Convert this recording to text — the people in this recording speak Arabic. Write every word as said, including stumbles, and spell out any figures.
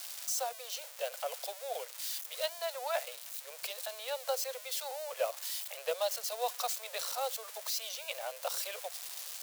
صعب جدا القبول بأن الوعي يمكن أن يندثر بسهولة عندما تتوقف مضخات الأكسجين عن ضخ الأكسجين.